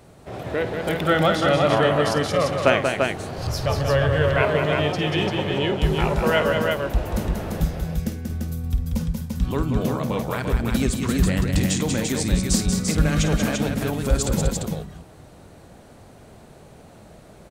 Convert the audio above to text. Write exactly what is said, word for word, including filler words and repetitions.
Great. Thank you very much, John. Have a great rest of the show. Thanks. Thanks. Scott McGregor here at Background Media T V. And you, you out forever, forever. Learn more about Rapid Media's print and digital magazines, International Pageant Film Festival.